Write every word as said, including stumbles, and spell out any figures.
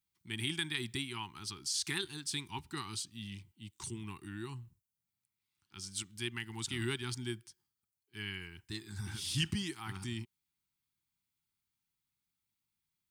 Men hele den der idé om, altså, skal alting opgøres i, i kroner og øre? Altså, det, man kan måske ja. høre, at det er sådan lidt øh, hippie-agtigt. Ja.